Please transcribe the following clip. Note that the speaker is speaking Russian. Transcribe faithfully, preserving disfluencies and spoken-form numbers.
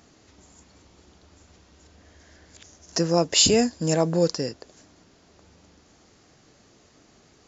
ты вообще не работает